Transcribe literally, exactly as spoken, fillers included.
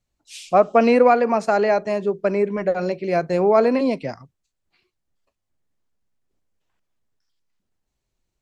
और पनीर वाले मसाले आते हैं जो पनीर में डालने के लिए आते हैं, वो वाले नहीं है क्या?